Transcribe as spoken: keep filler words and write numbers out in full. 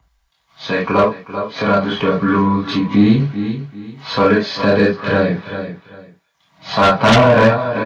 Cyclop seratus dua puluh gigabyte solid state drive, SATA RAM